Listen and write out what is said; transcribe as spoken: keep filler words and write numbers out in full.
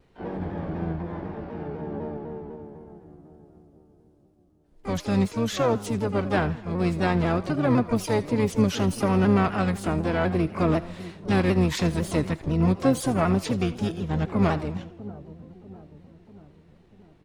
Poštovani slušaoci, dobar dan. Ovo izdanje Autograma posvetili smo šansonama Aleksandra Agrikole. Narednih šezdesetak minuta sa vama će biti Ivana Komadina.